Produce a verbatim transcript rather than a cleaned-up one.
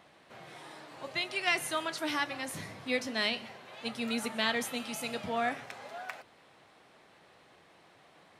Well, thank you guys so much for having us here tonight. Thank you, Music Matters. Thank you, Singapore.